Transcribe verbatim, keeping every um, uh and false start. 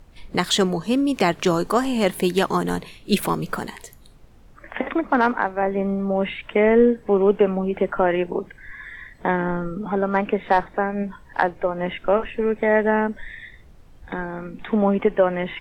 نقش مهمی در جایگاه حرفه‌ای آنان ایفا می‌کند. فکر می‌کنم اولین مشکل ورود به محیط کاری بود. حالا من که شخصا از دانشگاه شروع کردم، تو محیط دانشگاه